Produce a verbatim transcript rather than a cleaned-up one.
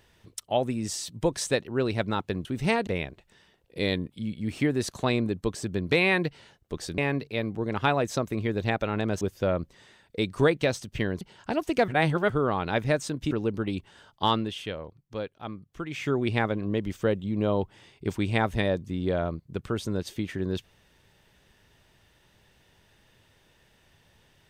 all these books that really have not been, we've had banned. And you, you hear this claim that books have been banned, books have been banned, and we're going to highlight something here that happened on M S with um, a great guest appearance. I don't think I've I heard her on. I've had some people for Liberty on the show, but I'm pretty sure we haven't. And maybe Fred, you know, if we have had the um, the person that's featured in this.